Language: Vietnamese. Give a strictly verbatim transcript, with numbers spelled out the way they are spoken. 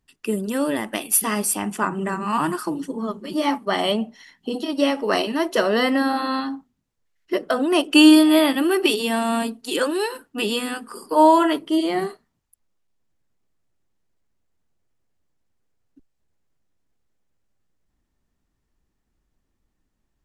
Kiểu như là bạn xài sản phẩm đó nó không phù hợp với da của bạn, khiến cho da của bạn nó trở lên uh, kích ứng này kia, nên là nó mới bị uh, dị ứng, bị ờ, khô này kia.